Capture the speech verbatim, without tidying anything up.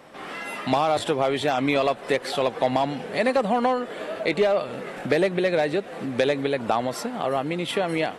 মহাৰাষ্ট্ৰ ভাবিছে আমি অলপ টেক্স অলপ কমাম এনেকা ধৰণৰ এতিয়া বেলেগ বেলেগ ৰাজ্যত বেলেগ বেলেগ দাম আছে আৰু আমি নিশ্চয় আমি